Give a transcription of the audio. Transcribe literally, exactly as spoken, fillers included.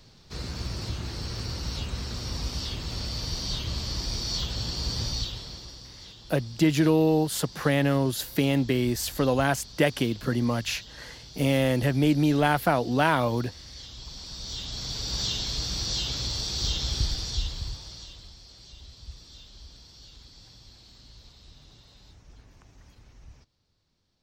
A digital Sopranos fan base for the last decade, pretty much, and have made me laugh out loud.